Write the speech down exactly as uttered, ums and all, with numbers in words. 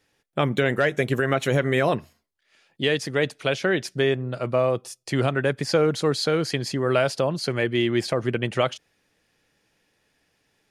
I'm doing great. Thank you very much for having me on. Yeah, it's a great pleasure. It's been about two hundred episodes or so since you were last on, so maybe we start with an introduction.